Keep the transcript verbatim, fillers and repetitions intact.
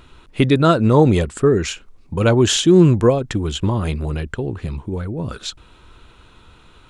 He did not know me at first, but I was soon brought to his mind when I told him who I was.